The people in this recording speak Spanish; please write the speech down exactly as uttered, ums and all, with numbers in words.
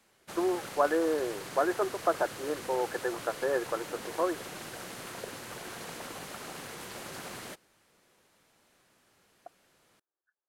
¿Tú cuáles, cuáles son tus pasatiempos? ¿Qué te gusta hacer? ¿Cuáles son tus hobbies?